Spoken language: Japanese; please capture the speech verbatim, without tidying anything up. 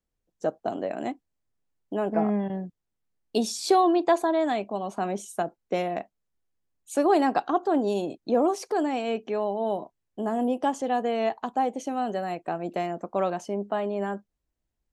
ちゃったんだよね。なんか、うん、一生満たされないこの寂しさってすごいなんか後によろしくない影響を何かしらで与えてしまうんじゃないかみたいなところが心配になっ